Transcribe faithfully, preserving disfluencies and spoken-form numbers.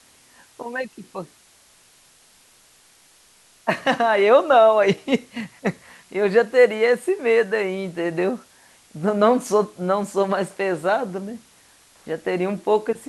Como é que foi? Eu não, aí eu já teria esse medo aí, entendeu? Não não sou, não sou mais pesado, né? Já teria um pouco esse